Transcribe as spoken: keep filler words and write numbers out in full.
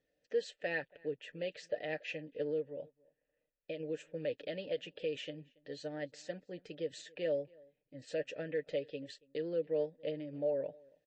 This fact which makes the action illiberal, and which will make any education designed simply to give skill in such undertakings illiberal and immoral.